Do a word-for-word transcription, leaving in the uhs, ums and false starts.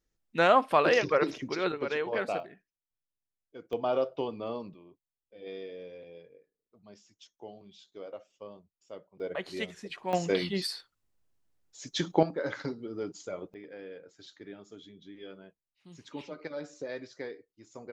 Não, fala aí agora, eu fiquei curioso, agora eu quero saber. Eu tô maratonando é, umas sitcoms que eu era fã, sabe, quando era Mas criança. Mas que sitcom? Que é isso? Sitcom, meu Deus do céu, tem, é, essas crianças hoje em dia, né? Hum. Sitcom são aquelas séries que, que são